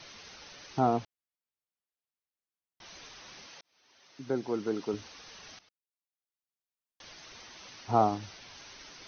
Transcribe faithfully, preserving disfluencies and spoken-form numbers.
हाँ, बिल्कुल, बिल्कुल। हाँ,